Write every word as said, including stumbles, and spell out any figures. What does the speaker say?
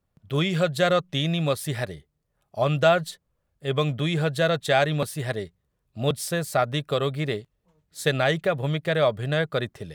ଦୁଇହଜାର ତିନି ମସିହାରେ 'ଅନ୍ଦାଜ୍' ଏବଂ ଦୁଇହଜାର ଚାରି ମସିହାରେ 'ମୁଝ୍‌ସେ ଶାଦି କରୋଗି'ରେ ସେ ନାୟିକା ଭୂମିକାରେ ଅଭିନୟ କରିଥିଲେ ।